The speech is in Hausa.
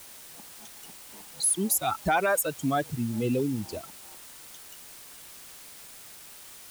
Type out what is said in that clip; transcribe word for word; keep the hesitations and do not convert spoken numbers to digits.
Tsutsa ta ratsa tumatiri mai launin ja.